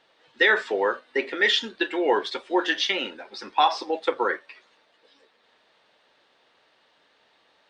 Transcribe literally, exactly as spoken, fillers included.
Therefore, they commissioned the dwarves to forge a chain that was impossible to break.